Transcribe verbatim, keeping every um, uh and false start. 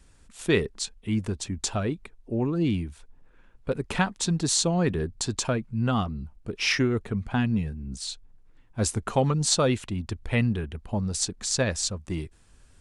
fit either to take or leave, but the captain decided to take none but sure companions, as the common safety depended upon the success of the